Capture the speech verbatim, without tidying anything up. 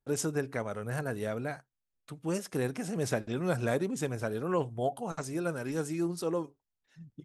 esos del Camarones a la Diabla, tú puedes creer que se me salieron las lágrimas y se me salieron los mocos así de la nariz, así de un solo.